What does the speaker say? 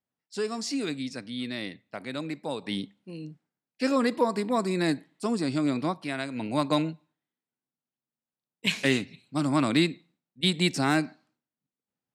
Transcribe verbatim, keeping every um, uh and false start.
所以讲四月二十二呢，大家拢咧布置。嗯。结果咧布置布置呢，总是向阳团行来问我讲：，诶、欸，马头马头，你你你知影